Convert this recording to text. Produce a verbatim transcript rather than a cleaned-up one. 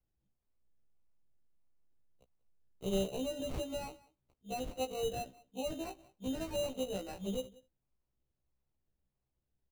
Ee, onun dışında başka böyle, burada bunlara hayal demiyorlar. Hani